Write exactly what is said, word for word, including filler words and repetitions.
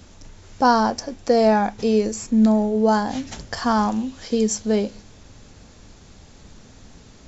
but there is no one come his way.